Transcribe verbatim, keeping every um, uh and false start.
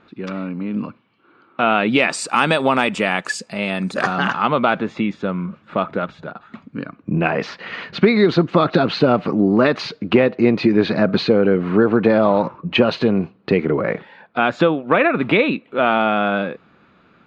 You know what I mean? Like, uh, yes, I'm at One Eye Jacks, and um, I'm about to see some fucked up stuff. Yeah. Nice. Speaking of some fucked up stuff, let's get into this episode of Riverdale. Justin, take it away. Uh, so right out of the gate, uh,